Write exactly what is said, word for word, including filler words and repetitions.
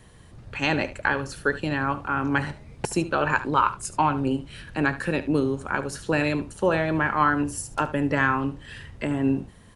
Panic. I was freaking out. Um, my seatbelt had locks on me and I couldn't move. I was flaring, flaring my arms up and down, and